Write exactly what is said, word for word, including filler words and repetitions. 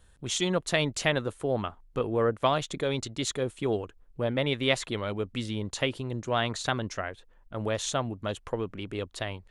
We soon obtained ten of the former, but were advised to go into Disco Fjord, where many of the Eskimo were busy in taking and drying salmon trout, and where some would most probably be obtained.